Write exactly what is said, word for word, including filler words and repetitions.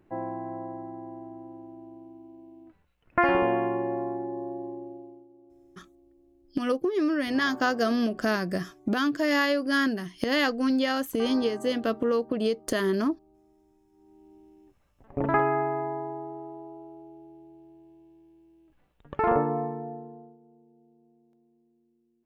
Mu lukumi mu lwenda nkaaga mu mukaaga Banka ya Uganda era yagunjaawo siringi ez'empapula okuli ettaano